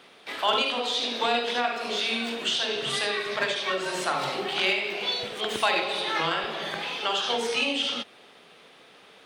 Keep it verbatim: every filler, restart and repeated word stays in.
Ao nível dos cinco anos já atingiu os cem por cento de pré-escolarização, o que é um feito, não é? Nós conseguimos